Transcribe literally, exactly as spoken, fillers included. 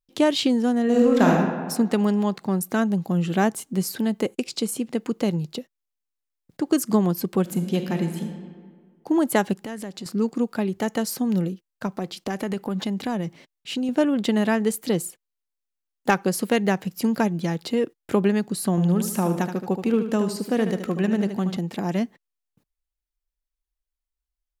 Chiar și în zonele rurale, suntem în mod constant înconjurați de sunete excesiv de puternice. Tu cât zgomot suporți în fiecare zi? Cum îți afectează acest lucru calitatea somnului, capacitatea de concentrare și nivelul general de stres? Dacă suferi de afecțiuni cardiace, probleme cu somnul sau dacă copilul tău suferă de probleme de concentrare,